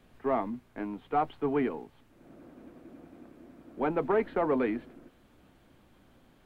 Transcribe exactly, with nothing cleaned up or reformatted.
drum and stops the wheels. When the brakes are released,